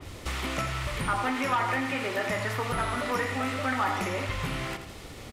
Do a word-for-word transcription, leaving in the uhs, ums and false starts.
आपण जे वाटण केलेलं त्याच्यासोबत आपण थोडे पोळी पण वाटले.